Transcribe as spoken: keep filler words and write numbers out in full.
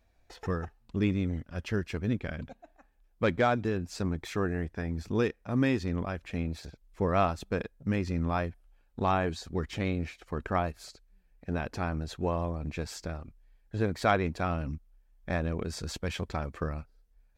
for leading a church of any kind. But God did some extraordinary things, amazing life change for us, but amazing life lives were changed for Christ in that time as well. And just, um, it was an exciting time, and it was a special time for us.